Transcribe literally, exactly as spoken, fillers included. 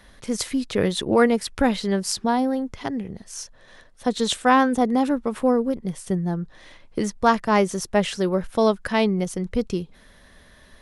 His features wore an expression of smiling tenderness, such as Franz had never before witnessed in them. His black eyes especially were full of kindness and pity.